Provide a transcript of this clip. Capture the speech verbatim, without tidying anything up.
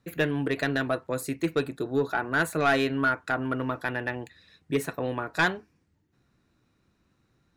dan memberikan dampak positif bagi tubuh, karena selain makan menu makanan yang biasa kamu makan,